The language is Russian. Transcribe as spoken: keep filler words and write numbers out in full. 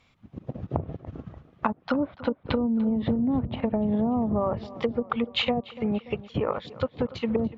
А то, то, то мне жена вчера жаловалась, ты выключаться не хотела, что-то у тебя